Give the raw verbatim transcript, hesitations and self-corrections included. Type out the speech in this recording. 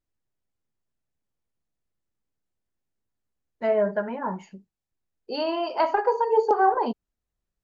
É, eu também acho. E essa questão disso realmente.